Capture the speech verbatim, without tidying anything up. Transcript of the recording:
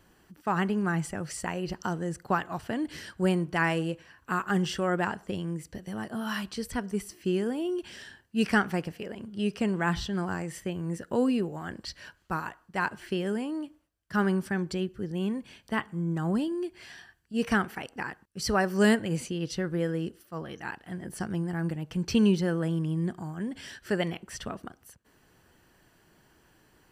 finding myself say to others quite often when they are unsure about things, but they're like, oh, I just have this feeling. You can't fake a feeling. You can rationalize things all you want, but that feeling coming from deep within, that knowing, you can't fake that. So I've learned this year to really follow that, and it's something that I'm going to continue to lean in on for the next twelve months.